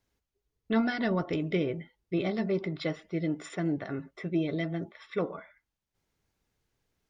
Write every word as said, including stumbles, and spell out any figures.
No matter what they did, the elevator just didn't send them to the eleventh floor.